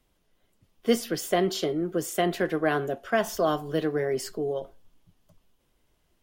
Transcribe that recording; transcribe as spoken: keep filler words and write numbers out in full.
This recension was centered around the Preslav Literary School.